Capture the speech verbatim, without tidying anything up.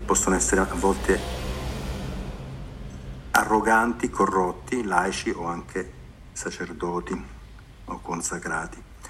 possono essere a volte arroganti, corrotti, laici o anche sacerdoti o consacrati.